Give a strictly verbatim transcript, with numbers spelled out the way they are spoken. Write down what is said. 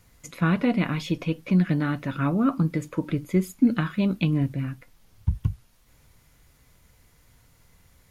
Er ist Vater der Architektin Renate Rauer und des Publizisten Achim Engelberg.